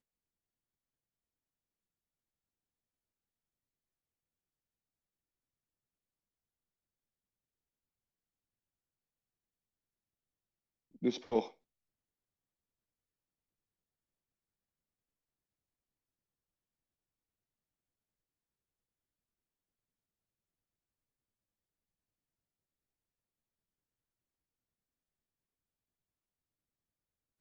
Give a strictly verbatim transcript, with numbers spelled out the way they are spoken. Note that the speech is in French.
De sport.